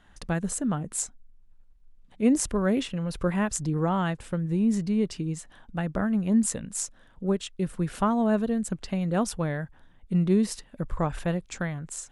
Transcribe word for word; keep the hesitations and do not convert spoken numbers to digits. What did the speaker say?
by the Semites. Inspiration was perhaps derived from these deities by burning incense, which, if we follow evidence obtained elsewhere, induced a prophetic trance.